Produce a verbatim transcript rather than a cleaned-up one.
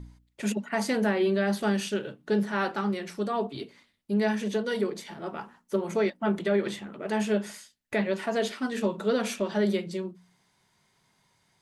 就是他现在应该算是跟他当年出道比，应该是真的有钱了吧？怎么说也算比较有钱了吧？但是感觉他在唱这首歌的时候，他的眼睛